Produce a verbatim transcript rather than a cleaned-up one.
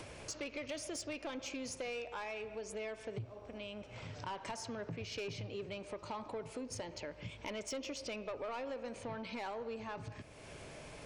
Speaker, just this week on Tuesday, I was there for the opening uh, customer appreciation evening for Concord Food Centre. And it's interesting, but where I live in Thornhill, we have